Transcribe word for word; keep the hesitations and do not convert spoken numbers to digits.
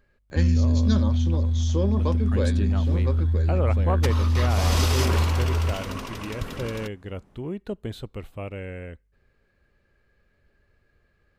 Eh, no, no, no, sono, sono proprio quelli, sono proprio quelli. Allora, qua vedo che hai scaricare un P D F gratuito, penso per fare